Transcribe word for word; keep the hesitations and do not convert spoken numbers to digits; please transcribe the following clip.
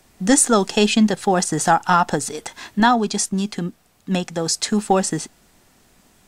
This location, the forces are opposite. Now we just need to make those two forces